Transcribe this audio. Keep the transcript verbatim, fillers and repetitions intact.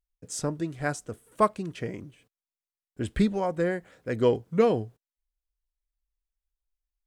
that something has to fucking change. There's people out there that go, no.